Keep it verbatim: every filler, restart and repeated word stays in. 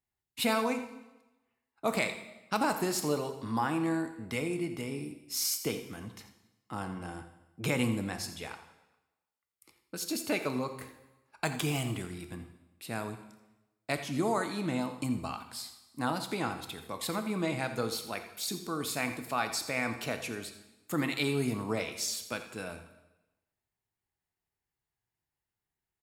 Shall we? Okay, how about this little minor day-to-day statement on uh, getting the message out? Let's just take a look, a gander even, shall we, at your email inbox. Now, let's be honest here, folks. Some of you may have those, like, super sanctified spam catchers from an alien race, but uh,